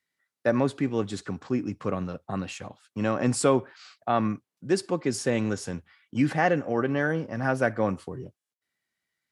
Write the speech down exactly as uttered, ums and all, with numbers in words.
that most people have just completely put on the on the shelf, you know? And so um, this book is saying, listen, you've had an ordinary, and how's that going for you?